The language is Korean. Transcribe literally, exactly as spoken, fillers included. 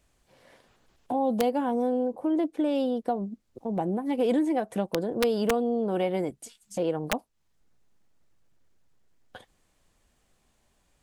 어, 내가 아는 콜드플레이가 어, 맞나? 약간 이런 생각 들었거든. 왜 이런 노래를 냈지? 진짜 이런 거?